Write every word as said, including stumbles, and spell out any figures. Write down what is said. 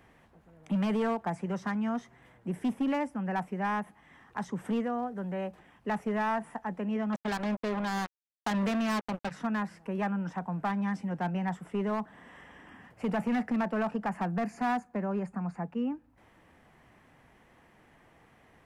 y medio, casi dos años difíciles, donde la ciudad ha sufrido, donde la ciudad ha tenido no solamente una pandemia con personas que ya no nos acompañan, sino también ha sufrido situaciones climatológicas adversas, pero hoy estamos aquí.